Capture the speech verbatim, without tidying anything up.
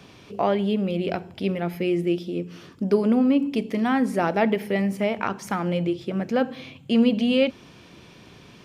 और ये मेरी अब की मेरा फेस देखिए, दोनों में कितना ज़्यादा डिफरेंस है आप सामने देखिए। मतलब इमीडिएट